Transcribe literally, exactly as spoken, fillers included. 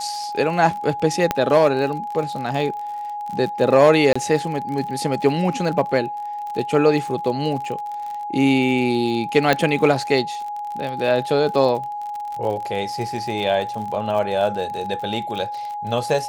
era una especie de terror, él era un personaje de terror y él se, se metió mucho en el papel. De hecho, él lo disfrutó mucho. Y que no ha hecho Nicolas Cage, de, de, ha hecho de todo. Ok, sí, sí, sí, ha hecho una variedad de, de, de películas. No sé si